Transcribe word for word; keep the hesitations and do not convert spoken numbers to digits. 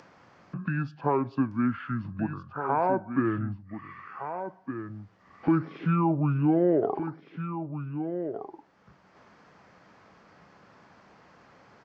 these types of issues wouldn't happen, wouldn't happen. But here we are. But here we are.